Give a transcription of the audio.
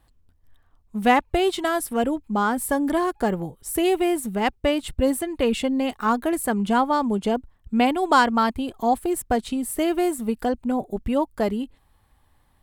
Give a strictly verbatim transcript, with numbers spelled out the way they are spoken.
વેબપેજના સ્વરૂપમાં સંગ્રહ કરવો સેવ એઝ વેબ પેજ પ્રેઝન્ટેશનને આગળ સમજાવવા મુજબ મેનુબારમાંથી ઓફિસ પછી સેવ એઝ વિકલ્પનો ઉપયોગ કરી